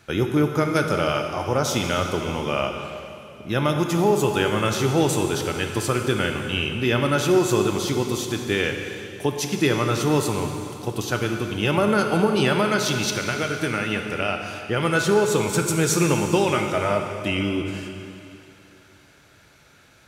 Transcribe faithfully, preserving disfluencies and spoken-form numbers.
よくよく考えたらアホらしいなと思うのが、山口放送と山梨放送でしかネットされてないのに、で山梨放送でも仕事してて、こっち来て山梨放送のこと喋るときに山な主に山梨にしか流れてないんやったら、山梨放送の説明するのもどうなんかなっていう